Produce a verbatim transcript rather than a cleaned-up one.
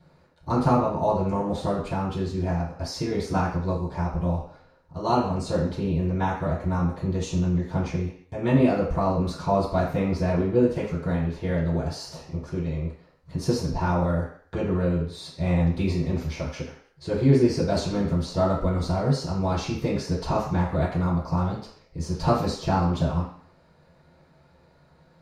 On top of all the normal startup challenges, you have a serious lack of local capital, a lot of uncertainty in the macroeconomic condition of your country, and many other problems caused by things that we really take for granted here in the West, including consistent power, good roads, and decent infrastructure. So here's Lisa Besserman from Startup Buenos Aires on why she thinks the tough macroeconomic climate is the toughest challenge at all.